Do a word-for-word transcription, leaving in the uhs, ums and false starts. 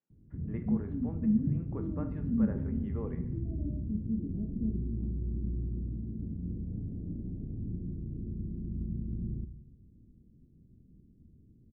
Le corresponden cinco espacios para regidores.